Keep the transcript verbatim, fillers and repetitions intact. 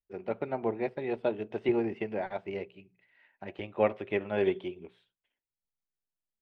te antoja una hamburguesa, yo, sa- yo te sigo diciendo, ah, sí, aquí, aquí en corto quiero una de vikingos.